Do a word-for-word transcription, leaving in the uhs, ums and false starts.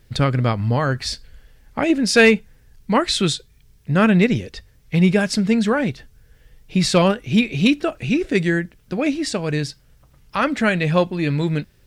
I'm talking about Marx. I even say Marx was not an idiot, and he got some things right. He saw he he thought he figured the way he saw it is, I'm trying to help lead a movement